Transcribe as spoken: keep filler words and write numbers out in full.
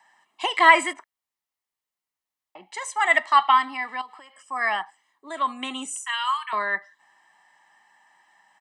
Hey guys, it's I just wanted to pop on here real quick for a little mini-sode or